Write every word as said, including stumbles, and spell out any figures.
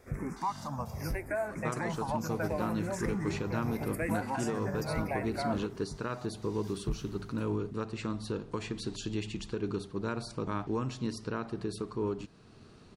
Bardzo szacunkowych danych, które posiadamy, to na chwilę obecną powiedzmy, że te straty z powodu suszy dotknęły dwa tysiące osiemset trzydzieści cztery gospodarstwa, a łącznie straty to jest około